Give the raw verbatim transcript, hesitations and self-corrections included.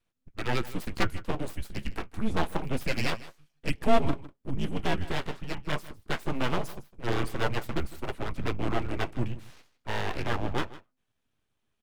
Mais dans l'action, c'est Capitaine Dansus, l'équipe la plus en forme de Serie A. Et comme au niveau de la lutte à la quatrième place, personne n'avance, euh, c'est la Mercedes, c'est la Fiorentina, Bologne, le Napoli euh, et la Roma.